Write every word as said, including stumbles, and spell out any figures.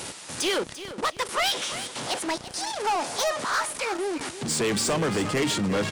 Dude, dude, what the freak? It's my evil imposter! Save summer vacation with